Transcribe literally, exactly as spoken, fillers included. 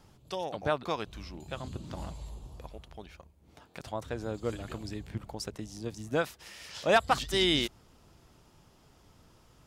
temps, on perd encore de... et toujours. On perd un peu de temps là. Par contre, on prend du fin. quatre-vingt-treize gold, hein, comme vous avez pu le constater, dix-neuf dix-neuf. On est reparti.